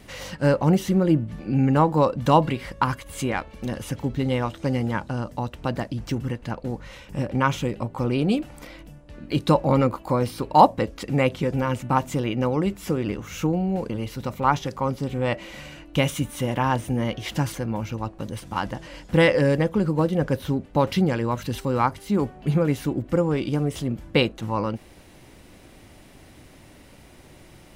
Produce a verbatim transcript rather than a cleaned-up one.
Oni su imali mnogo dobrih akcija sakupljanja i otklanjanja otpada i đubreta u našoj okolini, i to onog koje su opet neki od nas bacili na ulicu ili u šumu, ili su to flaše, konzerve, kesice razne i šta sve može u otpad da spada. Pre e, nekoliko godina kad su počinjali uopšte svoju akciju, imali su u prvoj, ja mislim, pet volontera.